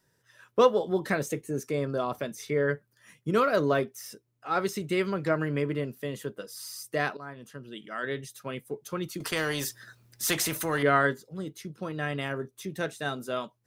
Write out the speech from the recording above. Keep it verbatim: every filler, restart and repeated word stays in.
But we'll, we'll kind of stick to this game, the offense here. You know what I liked? Obviously, David Montgomery maybe didn't finish with the stat line in terms of the yardage. twenty-four, twenty-two carries, sixty-four yards, only a two point nine average, two touchdowns, though.